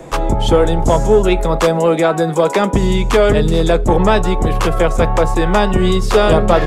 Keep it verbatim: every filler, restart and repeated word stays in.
Shorty me prend pour Rick quand elle me regarde, elle ne voit qu'un picole. Elle n'est là que pour ma dick, mais je préfère ça que passer ma nuit seule. Y'a pas de